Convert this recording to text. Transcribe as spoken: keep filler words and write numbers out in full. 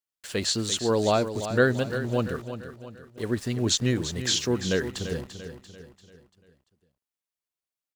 Faces were alive with merriment and wonder. Everything was new and extraordinary to them.